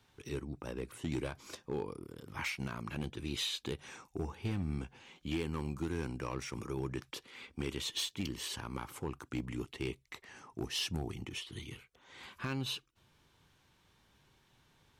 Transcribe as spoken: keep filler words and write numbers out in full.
Europaväg fyra, och vars namn han inte visste, och hem genom Gröndalsområdet med dess stillsamma folkbibliotek och småindustrier. Hans